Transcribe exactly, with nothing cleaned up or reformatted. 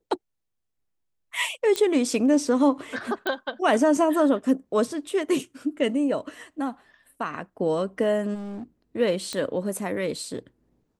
因为去旅行的时候，晚上上厕所肯我是确定肯定有。那法国跟瑞士，我会猜瑞士。